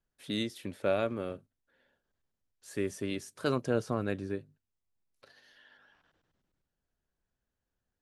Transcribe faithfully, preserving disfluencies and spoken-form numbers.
fils, une femme. euh, C'est c'est- c'est très intéressant à analyser.